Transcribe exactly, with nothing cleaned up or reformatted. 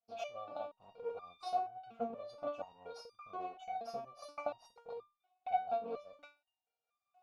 Well, a popular several different musical genres, including trance and classical, and light music.